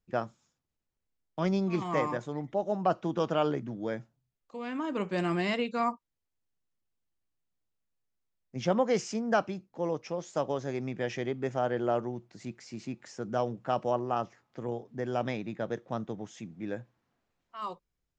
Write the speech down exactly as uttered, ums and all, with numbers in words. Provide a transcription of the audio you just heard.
o in Inghilterra, Ah, sono un po' combattuto tra le due. come mai proprio in America? Diciamo che sin da piccolo c'ho sta cosa che mi piacerebbe fare la Route sessantasei da un capo all'altro dell'America per quanto possibile. Ah, ok.